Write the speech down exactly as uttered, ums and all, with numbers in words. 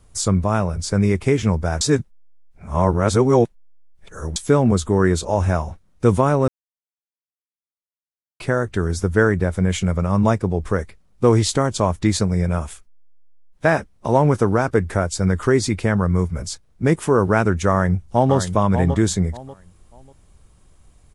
some violence and the occasional bad sid. Our film was gory as all hell. The violent character is the very definition of an unlikable prick, though he starts off decently enough. That, along with the rapid cuts and the crazy camera movements, make for a rather jarring, almost vomit-inducing experience.